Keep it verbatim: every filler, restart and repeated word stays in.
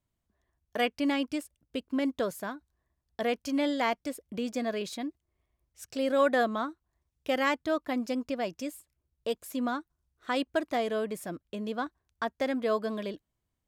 retinitis pigmentosa, retinal lattice degeneration, scleroderma, കെരാറ്റോ conjunctivitis, eczema, hyperthyroidism എന്നിവ അത്തരം രോഗങ്ങളിൽ